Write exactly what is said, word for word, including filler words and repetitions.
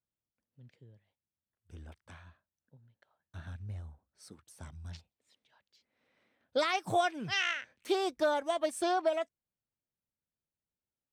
มันคืออะไรเบลลอตตาโอ้ my god อาหารแมวสูตรสามไหมสุดยอดหลายคนที่เกิดว่าไปซื้อเบลลอต